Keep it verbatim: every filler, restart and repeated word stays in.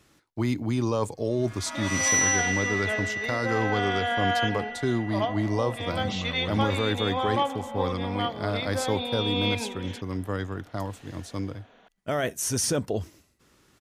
We, we love all the students that we're given, whether they're from Chicago, whether they're from Timbuktu, we, we love them, and we're very, very grateful for them, and we, uh, I saw Kelly ministering to them very, very powerfully on Sunday. All right, it's simple.